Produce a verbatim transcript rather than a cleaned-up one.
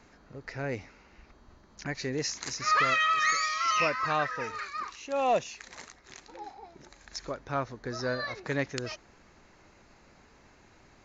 Okay. Actually, this this is quite it's, it's quite powerful. Shush. It's quite powerful because uh, I've connected this.